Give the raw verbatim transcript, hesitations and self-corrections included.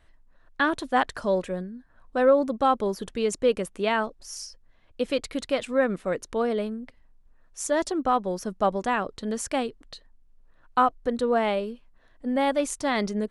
Out of that cauldron, where all the bubbles would be as big as the Alps, if it could get room for its boiling, certain bubbles have bubbled out and escaped. Up and away, and there they stand in the